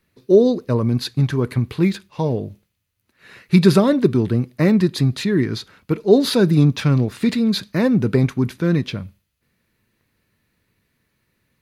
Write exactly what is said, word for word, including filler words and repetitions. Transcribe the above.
all elements into a complete whole. He designed the building and its interiors, but also the internal fittings and the bentwood furniture.